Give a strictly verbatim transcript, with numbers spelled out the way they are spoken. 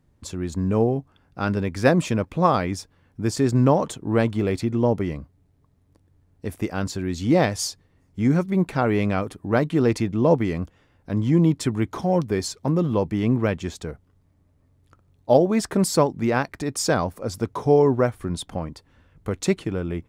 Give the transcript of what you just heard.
answer is no, and an exemption applies. This is not regulated lobbying. If the answer is yes, you have been carrying out regulated lobbying and you need to record this on the lobbying register. Always consult the Act itself as the core reference point, particularly